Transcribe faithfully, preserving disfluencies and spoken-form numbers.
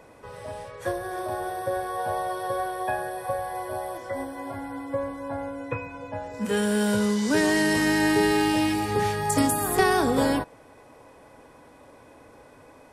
The way to celebrate.